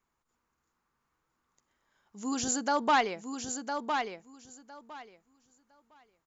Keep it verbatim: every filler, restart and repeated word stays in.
вы уже задолбали вы уже задолбали вы уже задолбали